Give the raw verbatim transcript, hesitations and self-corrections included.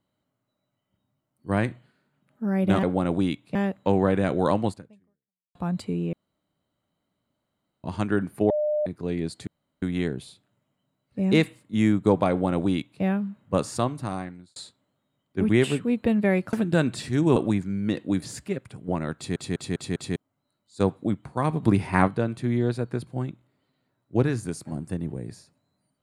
Right? Right no, at one a week. At, oh, right at. We're almost at two. On two years. one hundred four technically is two, two years. Yeah. If you go by one a week. Yeah. But sometimes, did Which we ever? We've been very. We haven't done two, but we've we've skipped one or two, two, two, two, two. So we probably have done two years at this point. What is this month, anyways?